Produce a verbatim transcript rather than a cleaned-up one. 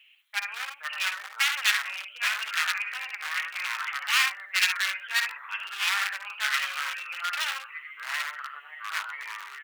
También se aumenta la prevención y la renta de la enfermedad, de la prevención y el tratamiento del virus.